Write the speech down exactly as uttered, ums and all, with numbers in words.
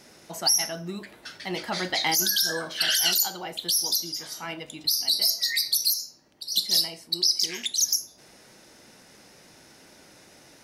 Also, I had a loop and it covered the end, the little sharp end. Otherwise, this will do just fine if you just bend it into a nice loop too.